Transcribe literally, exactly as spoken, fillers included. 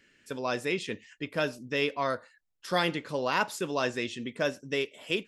civilization, because they are trying to collapse civilization, because they hate